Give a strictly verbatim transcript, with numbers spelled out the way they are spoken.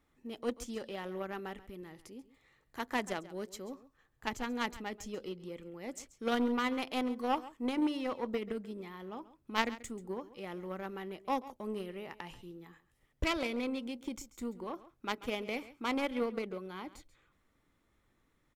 ne otiyo e alwora mar penalty kaka jabocho kata ng'at matiyo e dier ng'wech. Lony mane en go ne miyo obedo gi nyalo mar tugo e alwora mane ok ong'ere ahinya. Pele ne nigi kit tugo makende mane riwo bedo ng'at